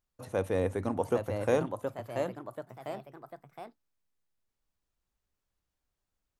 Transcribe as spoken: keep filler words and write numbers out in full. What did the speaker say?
في في في جنوب افريقيا، في تخيل. جنوب افريقيا، تخيل.